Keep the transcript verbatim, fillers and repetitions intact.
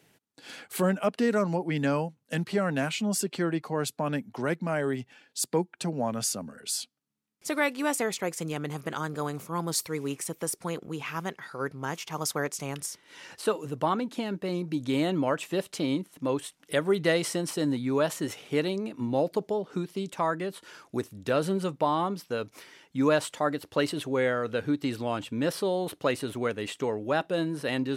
For an update on what we know, N P R national security correspondent Greg Myrie spoke to Juana Summers. So, Greg, U S airstrikes in Yemen have been ongoing for almost three weeks at this point. We haven't heard much. Tell us where it stands. So the bombing campaign began March fifteenth. Most every day since then, the U S is hitting multiple Houthi targets with dozens of bombs. The U S targets places where the Houthis launch missiles, places where they store weapons, and